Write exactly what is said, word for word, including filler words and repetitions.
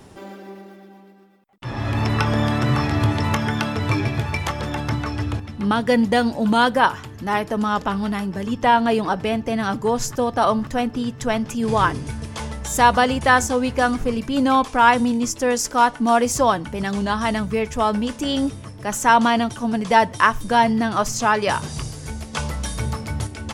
Magandang umaga! Narito mga pangunahing balita ngayong twenty ng Agosto taong twenty twenty-one. Sa balita sa wikang Filipino, Prime Minister Scott Morrison pinangunahan ng virtual meeting kasama ng komunidad Afghan ng Australia.